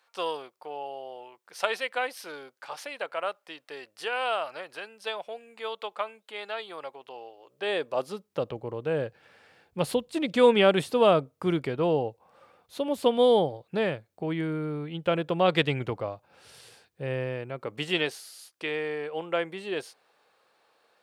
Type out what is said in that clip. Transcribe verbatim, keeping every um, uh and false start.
とこう再生回数稼いだからって言ってじゃあね全然本業と関係ないようなことでバズったところで、まあ、そっちに興味ある人は来るけどそもそもねこういうインターネットマーケティングとか、えー、なんかビジネス系オンラインビジネス